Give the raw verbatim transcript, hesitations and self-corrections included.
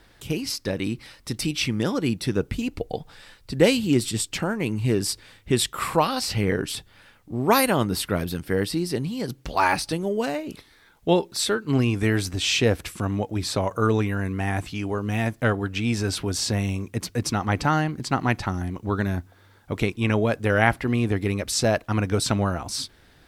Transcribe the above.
case study to teach humility to the people. Today he is just turning his his crosshairs right on the scribes and Pharisees, and he is blasting away. Well, certainly there's the shift from what we saw earlier in Matthew, where Math, or where Jesus was saying, "It's it's not my time. It's not my time. We're gonna, okay, you know what? They're after me. They're getting upset. I'm gonna go somewhere else."